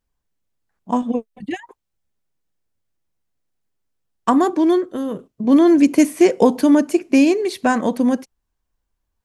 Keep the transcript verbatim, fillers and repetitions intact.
Ah hocam, ama bunun e, bunun vitesi otomatik değilmiş. Ben otomatik